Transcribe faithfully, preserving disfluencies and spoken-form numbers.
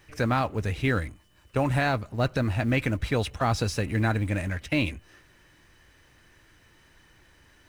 them out with a hearing. Don't have let them ha- make an appeals process that you're not even going to entertain.